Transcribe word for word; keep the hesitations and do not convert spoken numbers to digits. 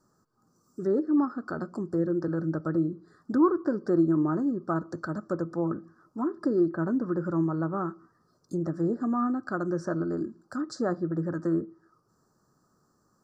வேகமாக கடக்கும் பேருந்தில் இருந்தபடி தூரத்தில் தெரியும் மலையை பார்த்து கடப்பது போல் வாழ்க்கையை கடந்து விடுகிறோம் அல்லவா? இந்த வேகமான கடந்து செல்லலில் காட்சியாகி விடுகிறது